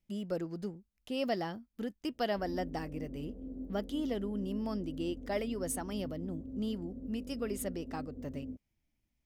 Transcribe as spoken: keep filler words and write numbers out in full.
ಈ ಬರುವುದು ಕೇವಲ ವೃತ್ತಿಪರವಲ್ಲದ್ದಾಗಿರದೆ ವಕೀಲರು ನಿಮ್ಮೊಂದಿಗೆ ಕಳೆಯುವ ಸಮಯವನ್ನು ನೀವು ಮಿತಿಗೊಳಿಸಬೇಕಾಗುತ್ತದೆ.